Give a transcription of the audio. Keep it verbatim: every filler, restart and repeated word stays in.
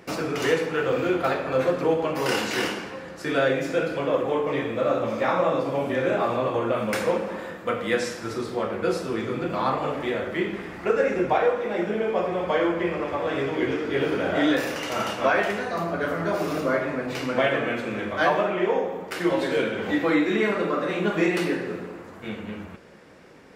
Base plate வந்து collect பண்ணதுக்கு throw பண்ற ஒரு விஷயம். சில இன்சிடென்ட்ஸ் மட்டும் அவர் கோட் பண்ணியிருந்தார், அது நம்ம கேமராவில் சொல்ல முடியாது, அதனால ஹோல்ட் ஆன் பண்ணுறோம். But yes this is what it is. So இது வந்து நார்மல் பிஆர்பி. பிரதர் இது பயோட்டின், இதுவுமே பார்த்தீங்கன்னா பயோட்டின் அந்த மாதிரிலாம் எதுவும் எழுது எழுதல இல்லை. பயோட்டினா நம்ம டெஃபினட்டாக உங்களுக்கு பயோட்டின் மென்ஷன் பண்ணி பயோட்டின் மென்ஷன் பண்ணிருக்காங்க. கவர்லயோ இப்போ இதுலயே வந்து பார்த்தீங்கன்னா இன்னும் வேரியன்ட் இருக்குது.